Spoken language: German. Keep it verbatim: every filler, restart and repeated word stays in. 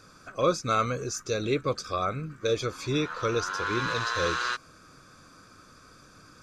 Ausnahme ist der Lebertran, welcher viel Cholesterin enthält.